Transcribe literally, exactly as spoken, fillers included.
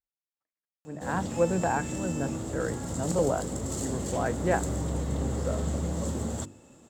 When asked whether the action was necessary, nonetheless, he replied yes. So,